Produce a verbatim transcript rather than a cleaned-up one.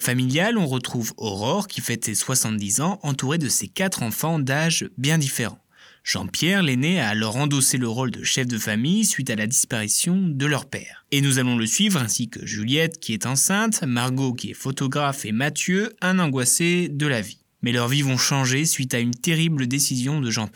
Familiale, on retrouve Aurore qui fête ses soixante-dix ans entourée de ses quatre enfants d'âge bien différents. Jean-Pierre, l'aîné, a alors endossé le rôle de chef de famille suite à la disparition de leur père. Et nous allons le suivre ainsi que Juliette qui est enceinte, Margot qui est photographe et Mathieu, un angoissé de la vie. Mais leurs vies vont changer suite à une terrible décision de Jean-Pierre.